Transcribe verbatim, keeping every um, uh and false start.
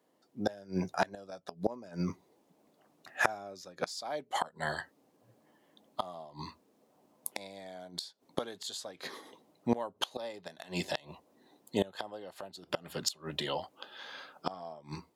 then I know that the woman has like a side partner, um, and but it's just like more play than anything, you know, kind of like a friends with benefits sort of deal. Um,